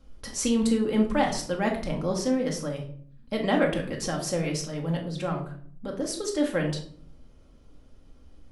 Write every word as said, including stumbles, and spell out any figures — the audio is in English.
seemed to impress the rectangle seriously. It never took itself seriously when it was drunk, but this was different.